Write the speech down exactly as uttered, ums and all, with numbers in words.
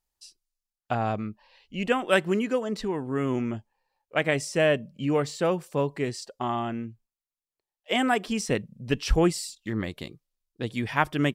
um, you don't like when you go into a room, like I said, you are so focused on, and like he said, the choice you're making. Like you have to make